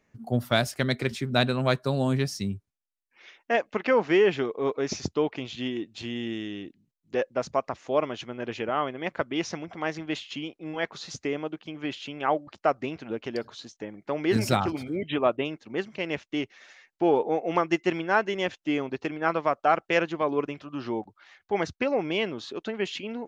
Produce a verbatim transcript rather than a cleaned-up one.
confesso que a minha criatividade não vai tão longe assim. É, porque eu vejo esses tokens de, de, de, das plataformas de maneira geral, e na minha cabeça é muito mais investir em um ecossistema do que investir em algo que está dentro daquele ecossistema. Então, mesmo Exato. que aquilo mude lá dentro, mesmo que a N F T, pô, uma determinada N F T, um determinado avatar perde valor dentro do jogo. Pô, mas pelo menos eu estou investindo